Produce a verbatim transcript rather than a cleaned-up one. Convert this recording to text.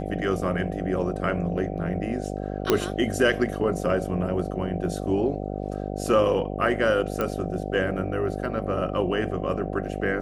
videos on M T V all the time in the late nineties, which uh-huh. exactly coincides when I was going to school. So I got obsessed with this band, and there was kind of a, a wave of other British bands